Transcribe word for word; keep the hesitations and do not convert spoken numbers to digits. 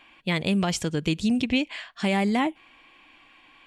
Yani en başta da dediğim gibi hayaller